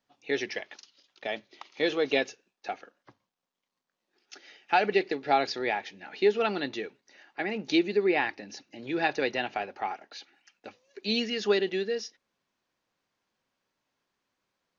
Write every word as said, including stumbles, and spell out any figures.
here's your trick, okay? Here's where it gets tougher. How to predict the products of reaction. Now, here's what I'm going to do. I'm going to give you the reactants, and you have to identify the products. The easiest way to do this